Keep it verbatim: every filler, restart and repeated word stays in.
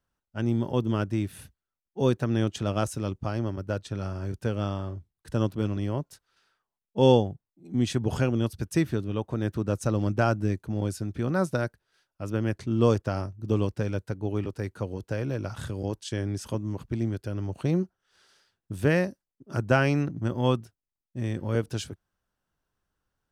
אני מאוד מעדיף או את המניות של הראסל אלפיים, המדד של היותר הקטנות בינוניות, או מי שבוחר מניות ספציפיות ולא קונה תעודת סל או מדד כמו אס אנד פי או נסדק, אז באמת לא את הגדולות האלה, את הגורילות היקרות האלה, אלא אחרות שנסחרות במכפילים יותר נמוכים, ועדיין מאוד אה, אוהב את השווקים.